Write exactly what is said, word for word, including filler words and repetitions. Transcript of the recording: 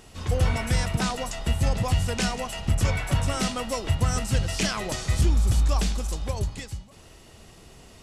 All my manpower, four bucks an hour. Took the time and wrote rhymes in the shower. Shoes are scuffed cause the road gets